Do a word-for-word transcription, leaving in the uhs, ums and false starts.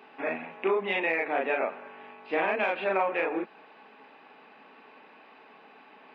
တိုးမြင့်တဲ့အခါကျတော့ဉာဏ်ဖြစ်လောက်တဲ့